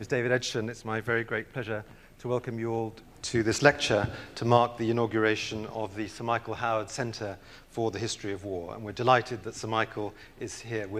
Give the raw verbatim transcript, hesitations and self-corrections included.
It's David Edgson. It's my very great pleasure to welcome you all to this lecture to mark the inauguration of the Sir Michael Howard Centre for the History of War. And we're delighted that Sir Michael is here with